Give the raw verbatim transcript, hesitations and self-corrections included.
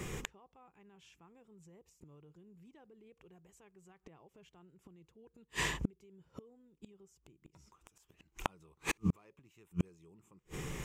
Körper einer schwangeren Selbstmörderin wiederbelebt oder besser gesagt der auferstanden von den Toten mit dem Hirn ihres Babys. Um Gottes Willen. Also weibliche Version von